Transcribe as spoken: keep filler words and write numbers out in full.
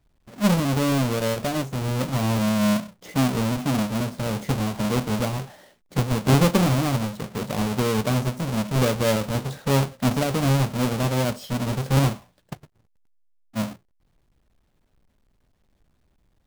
那很多我当时嗯去我们去旅行的时候，去了很多国家，就是比如说东南亚那些国家，我就当时自己租了个摩托车，你知道东南亚很多国家都要骑摩托车嘛，嗯，